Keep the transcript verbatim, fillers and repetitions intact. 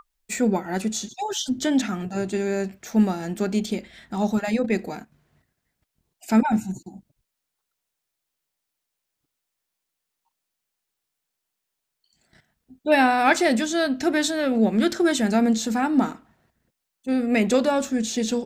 去玩儿啊，去吃，就是正常的这个出门坐地铁，然后回来又被关，反反复复。对啊，而且就是特别是我们就特别喜欢在外面吃饭嘛，就是每周都要出去吃一次